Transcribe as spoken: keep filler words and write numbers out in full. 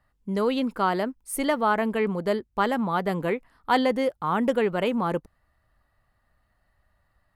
நோயின் காலம் சில வாரங்கள் முதல் பல மாதங்கள் அல்லது ஆண்டுகள் வரை மாறுபடும்.